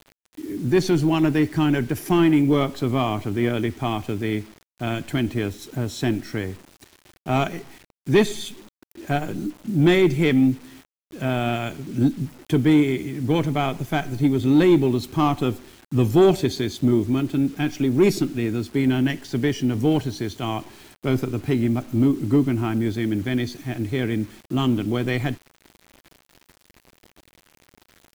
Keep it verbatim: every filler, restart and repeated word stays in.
this was one of the kind of defining works of art of the early part of the uh, twentieth uh, century. Uh, this uh, made him uh, to be, brought about the fact that he was labelled as part of the Vorticist movement, and actually recently there's been an exhibition of Vorticist art both at the Peggy Guggenheim Museum in Venice and here in London, where they had